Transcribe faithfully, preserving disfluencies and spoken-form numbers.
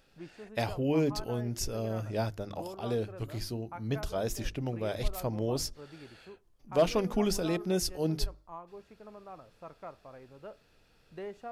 erholt und äh, ja, dann auch alle wirklich so mitreißt. Die Stimmung war ja echt famos. War schon ein cooles Erlebnis und